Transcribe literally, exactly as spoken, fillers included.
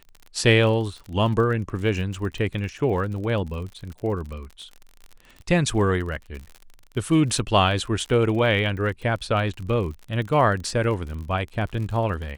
Sails, lumber, and provisions were taken ashore in the whaleboats and quarter-boats. Tents were erected. The food supplies were stowed away under a capsized boat, and a guard set over them by Captain Tollervey.